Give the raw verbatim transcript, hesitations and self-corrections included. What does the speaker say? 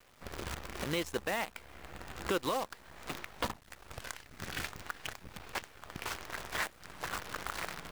And there's the back. Good luck.